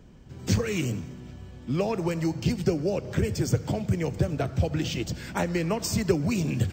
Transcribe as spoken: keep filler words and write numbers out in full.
praying, Lord, when you give the word, great is the company of them that publish it. I may not see the wind,